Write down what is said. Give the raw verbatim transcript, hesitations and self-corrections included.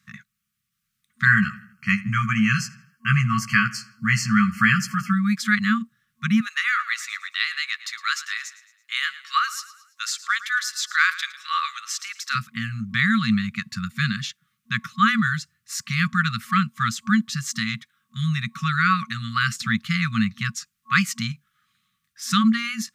Okay. Fair enough. Okay, nobody is. I mean, those cats racing around France for three weeks right now, but even they aren't racing every day. They get two rest days. And plus, the sprinters scratch and claw over the steep stuff and barely make it to the finish. The climbers scamper to the front for a sprint stage, only to clear out in the last three K when it gets feisty. Some days,